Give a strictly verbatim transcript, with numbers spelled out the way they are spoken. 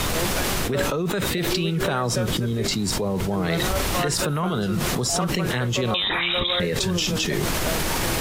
With over fifteen thousand communities worldwide, this phenomenon was something Angie and I paid attention to.